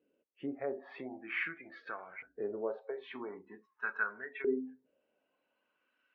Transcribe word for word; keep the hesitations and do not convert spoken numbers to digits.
He had seen the shooting star and was persuaded that a meteorite